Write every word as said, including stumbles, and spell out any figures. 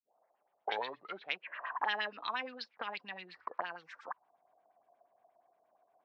Um, okay. Um, I was diagnosed as